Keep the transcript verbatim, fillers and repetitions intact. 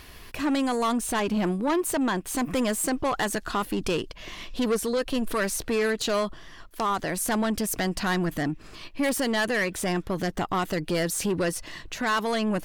coming alongside him once a month, something as simple as a coffee date. He was looking for a spiritual father, someone to spend time with him. Here's another example that the author gives. He was traveling with